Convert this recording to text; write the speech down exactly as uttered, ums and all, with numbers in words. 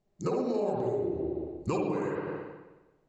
No marble. Nowhere.